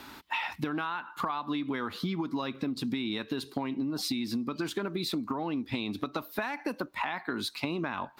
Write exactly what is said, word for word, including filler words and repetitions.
they're not probably where he would like them to be at this point in the season, but there's going to be some growing pains. But the fact that the Packers came out